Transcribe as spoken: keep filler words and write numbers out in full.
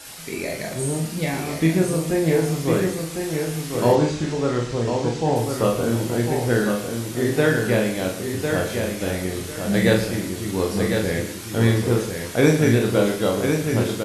big, I guess. Mm-hmm. Yeah. Because the thing is, is like, the thing is, is like all these people that are playing football and stuff, and I think they're they're, they're getting at the concussion thing. And I guess he he was. I guess. I mean, because I didn't think they did a better job. I didn't think they did a better